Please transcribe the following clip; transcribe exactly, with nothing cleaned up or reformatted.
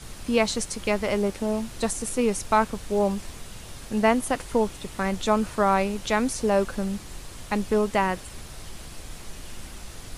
the ashes together a little, just to see a spark of warmth, and then set forth to find John Fry, Jem Slocum, and Bill Dadds.